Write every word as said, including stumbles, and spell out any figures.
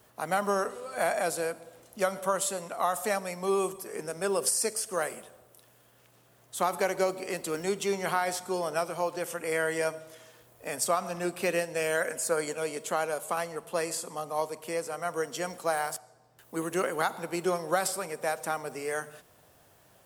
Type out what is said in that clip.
I remember as a young person, our family moved in the middle of sixth grade. So I've got to go into a new junior high school, another whole different area. And so I'm the new kid in there. And so, you know, you try to find your place among all the kids. I remember in gym class, we were doing, we happened to be doing wrestling at that time of the year.